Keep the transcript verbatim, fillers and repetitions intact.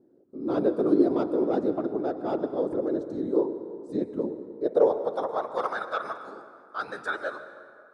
నాణ్యతలో ఏమాత్రం రాజీ పడకుండా కార్లకు అవసరమైన స్టీరియో సీట్లు ఇతర ఉత్పత్తులకు అనుకూలమైన ధరలకు అందించడం